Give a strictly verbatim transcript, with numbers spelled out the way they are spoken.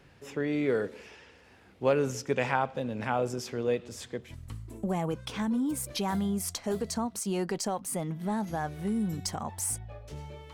Three, or what is going to happen and how does this relate to Scripture? Where with camis, jammies, toga tops, yoga tops and va-va-voom tops,